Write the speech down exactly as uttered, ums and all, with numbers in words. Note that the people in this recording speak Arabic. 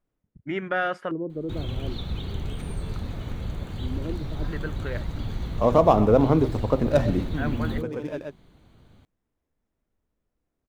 مين بقى اصلا اللي مضى رضا على الاقل؟ المهندس عادل بالقيع. اه طبعا ده ده مهندس صفقات الاهلي.